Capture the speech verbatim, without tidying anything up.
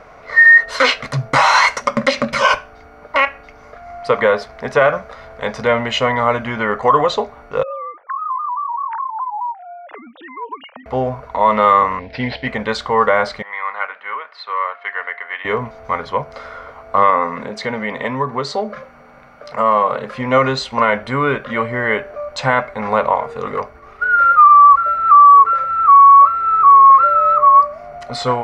What's up guys, it's Adam, and today I'm going to be showing you how to do the recorder whistle the people on um, TeamSpeak and Discord asking me on how to do it, so I figured I'd make a video, might as well. Um, it's going to be an inward whistle. Uh, if you notice when I do it, you'll hear it tap and let off. It'll go. So